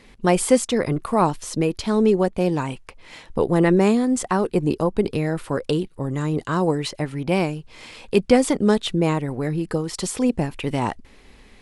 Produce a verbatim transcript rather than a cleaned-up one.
My sister and Crofts may tell me what they like, but when a man's out in the open air for eight or nine hours every day, it doesn't much matter where he goes to sleep after that.